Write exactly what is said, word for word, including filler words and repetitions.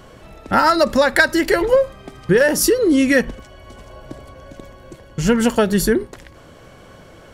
А, ана плакат екен ғой. Бе, сен неге жып-жұқа дейсің?